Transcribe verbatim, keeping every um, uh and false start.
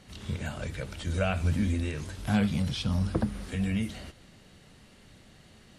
Ja, ik heb het u graag met u gedeeld. Erg interessant. Vindt u niet?